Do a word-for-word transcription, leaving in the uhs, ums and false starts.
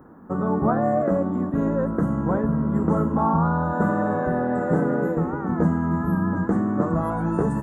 The way you did when you were mine.